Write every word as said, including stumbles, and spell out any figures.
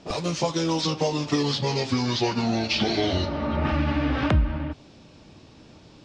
I've been fucking hoes and popping pills, man, I feel just like a rock star.